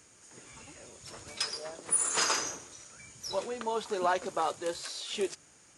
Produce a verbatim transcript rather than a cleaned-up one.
What we mostly like about this shoot